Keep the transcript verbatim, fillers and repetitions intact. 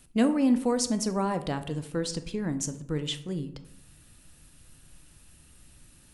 No reinforcements arrived after the first appearance of the British fleet.